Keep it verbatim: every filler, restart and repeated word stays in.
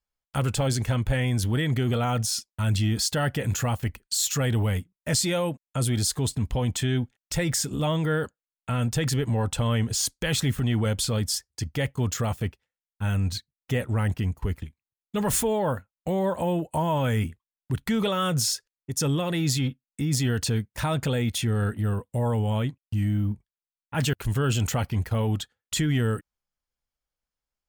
advertising campaigns within Google Ads and you start getting traffic straight away. S E O, as we discussed in point two, takes longer and takes a bit more time, especially for new websites, to get good traffic and get ranking quickly. Number four, R O I. With Google Ads, it's a lot easy, easier to calculate your, your R O I. You add your conversion tracking code to your